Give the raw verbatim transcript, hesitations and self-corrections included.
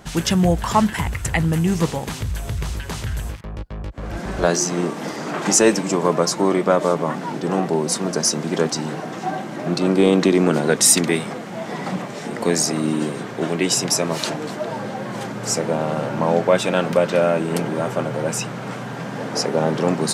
which are more compact and maneuverable. Besides kuchova basikoro papa apa ndinombosimudza simbi kuti ndinge ndiri munhu akati simbei because uku ndeisimbisa maoko saka maoko acho anobata yindu afana kakasi saka ndinombo